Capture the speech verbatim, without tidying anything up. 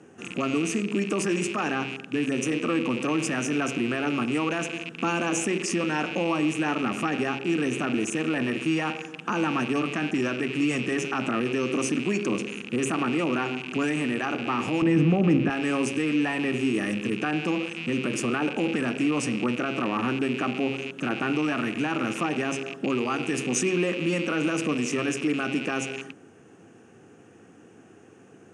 Cuando un circuito se dispara, desde el centro de control se hacen las primeras maniobras para seccionar o aislar la falla y restablecer la energía a la mayor cantidad de clientes a través de otros circuitos. Esta maniobra puede generar bajones momentáneos de la energía. Entre tanto, el personal operativo se encuentra trabajando en campo tratando de arreglar las fallas o lo antes posible mientras las condiciones climáticas